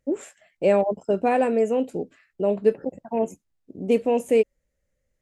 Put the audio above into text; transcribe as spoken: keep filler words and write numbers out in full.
ouf et on rentre pas à la maison tôt. Donc, de préférence, dépenser.